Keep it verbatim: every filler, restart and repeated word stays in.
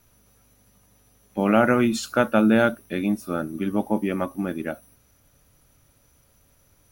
Polaroiska taldeak egin zuen, Bilboko bi emakume dira.